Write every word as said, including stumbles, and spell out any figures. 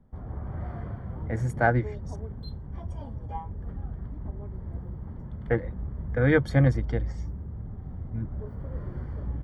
Ese está difícil. Te, te doy opciones si quieres.